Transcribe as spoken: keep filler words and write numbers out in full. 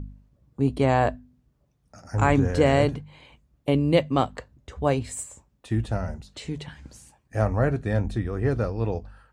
we get I'm, I'm dead. dead and Nipmuc twice. Two times. Two times. Yeah, and right at the end, too, you'll hear that little